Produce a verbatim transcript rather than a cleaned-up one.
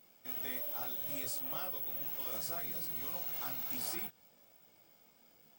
al diezmado conjunto de las Águilas. Y uno anticipa